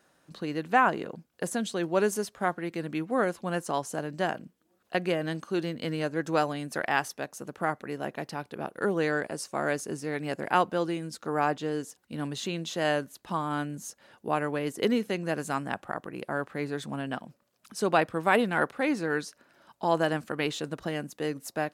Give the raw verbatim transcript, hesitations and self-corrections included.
completed value. Essentially, what is this property going to be worth when it's all said and done? Again, including any other dwellings or aspects of the property like I talked about earlier, as far as is there any other outbuildings, garages, you know, machine sheds, ponds, waterways, anything that is on that property. Our appraisers want to know. So by providing our appraisers all that information, the plans, bids, spec,